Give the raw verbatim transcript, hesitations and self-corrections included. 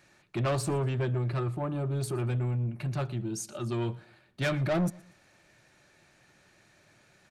Genauso wie wenn du in Kalifornien bist oder wenn du in Kentucky bist. Also die haben ganz